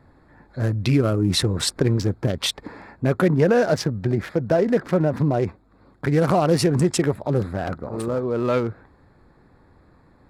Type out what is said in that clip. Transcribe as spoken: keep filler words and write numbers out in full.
uh, dio hierso, strings attached. Nou kan julle asseblief verduidelik van vir my, kan julle gaan alles, julle net seker of alles werk. Hallo, hallo.